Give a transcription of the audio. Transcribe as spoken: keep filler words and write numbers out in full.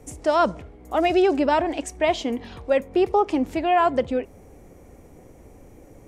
disturbed. Or maybe you give out an expression where people can figure out that you're